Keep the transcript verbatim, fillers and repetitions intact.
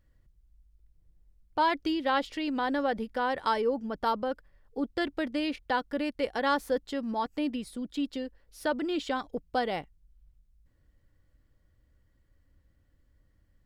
भारती राश्ट्री मानवाधिकार आयोग मताबक, उत्तर प्रदेश टाक्करे ते हरासत च मौतें दी सूची च सभनें शा उप्पर ऐ।